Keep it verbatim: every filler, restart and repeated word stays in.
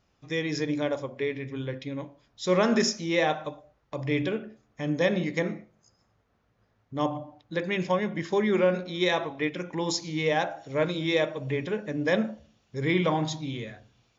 there is any kind of update, it will let you know. So run this E A app up, updater, and then you can, now let me inform you, before you run E A app updater, close E A app, run E A app updater, and then relaunch E A app.